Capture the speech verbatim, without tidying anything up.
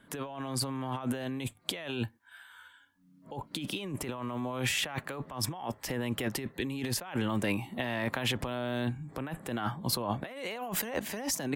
det var någon som hade en nyckel och gick in till honom och käkade upp hans mat helt enkelt, typ en hyresvärd eller någonting, eh, kanske på, på nätterna och så. Ja, för, förresten,